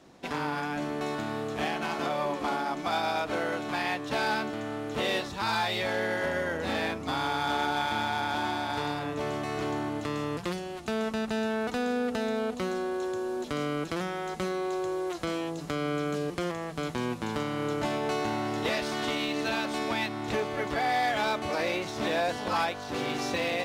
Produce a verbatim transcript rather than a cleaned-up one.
And I know my mother's mansion is higher than mine. Yes, Jesus went to prepare a place just like she said.